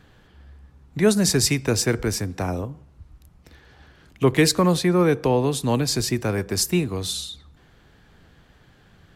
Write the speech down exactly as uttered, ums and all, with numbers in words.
¿Dios necesita ser presentado? Lo que es conocido de todos no necesita de testigos.